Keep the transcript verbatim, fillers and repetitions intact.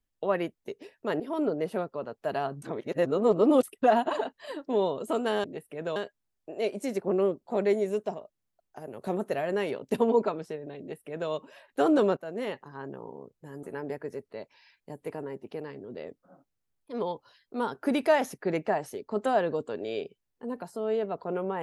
終わりって、まあ、日本のね、小学校だったら、どんどんどんどんからもうそんなんですけど、ね、いちいちこの、これにずっと、あの、構ってられないよって思うかもしれないんですけど、どんどんまたね、あの、なんで何百字ってやっていかないといけないので、でも、まあ、繰り返し繰り返し、ことあるごとに、なんかそういえばこの前、